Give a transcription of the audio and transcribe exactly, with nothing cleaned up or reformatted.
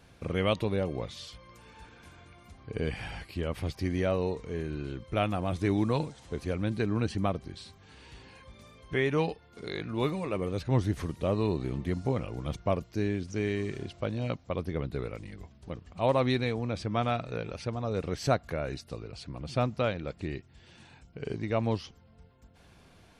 Rebato de aguas, eh, que ha fastidiado el plan a más de uno, especialmente el lunes y martes. Pero eh, luego la verdad es que hemos disfrutado de un tiempo en algunas partes de España prácticamente veraniego. Bueno, ahora viene una semana, la semana de resaca, esta de la Semana Santa, en la que, eh, digamos,